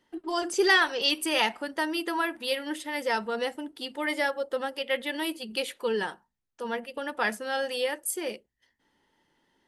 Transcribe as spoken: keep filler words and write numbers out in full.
বলছিলাম এই যে এখন তো আমি তোমার বিয়ের অনুষ্ঠানে যাব, আমি এখন কি পরে যাব তোমাকে এটার জন্যই জিজ্ঞেস করলাম। তোমার কি কোনো পার্সোনাল ইয়ে আছে?